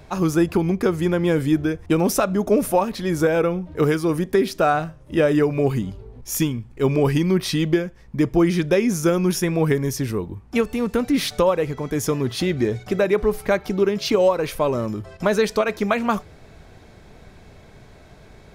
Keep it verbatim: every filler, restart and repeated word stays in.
carros aí que eu nunca vi na minha vida. Eu não sabia o quão forte eles eram. Eu resolvi testar e aí eu morri. Sim, eu morri no Tibia depois de dez anos sem morrer nesse jogo. E eu tenho tanta história que aconteceu no Tibia que daria pra eu ficar aqui durante horas falando. Mas a história que mais marcou